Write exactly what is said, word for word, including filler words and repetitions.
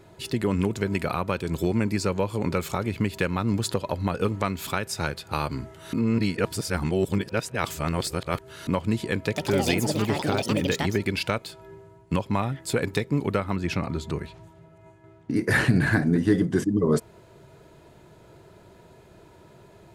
wichtige und notwendige Arbeit in Rom in dieser Woche und dann frage ich mich, der Mann muss doch auch mal irgendwann Freizeit haben. Die noch nicht entdeckte Sehenswürdigkeiten in der ewigen Stadt nochmal zu entdecken oder haben Sie schon alles durch? Ja, nein, hier gibt es immer was